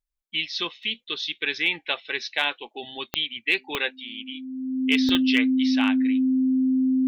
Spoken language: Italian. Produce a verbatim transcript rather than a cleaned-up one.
Il soffitto si presenta affrescato con motivi decorativi e soggetti sacri.